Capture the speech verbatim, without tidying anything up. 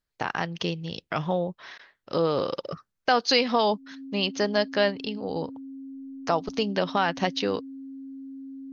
答案给你，然后呃，到最后你真的跟鹦鹉搞不定的话，它就